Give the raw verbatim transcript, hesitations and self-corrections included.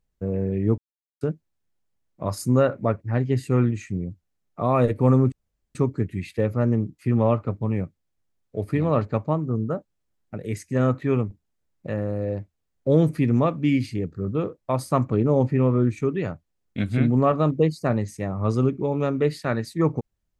e, yok. Aslında bak herkes şöyle düşünüyor. Aa, ekonomi çok kötü işte efendim, firmalar kapanıyor. O Hı. firmalar kapandığında hani eskiden atıyorum eee on firma bir işi yapıyordu. Aslan payını on firma bölüşüyordu ya. Hı Şimdi hı. bunlardan beş tanesi, yani hazırlıklı olmayan beş tanesi yok.